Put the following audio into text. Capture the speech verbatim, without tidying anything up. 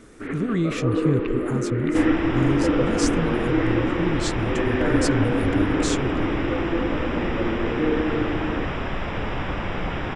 The variation here per azimuth is less than it had been previously to a passing the Adriatic Circle.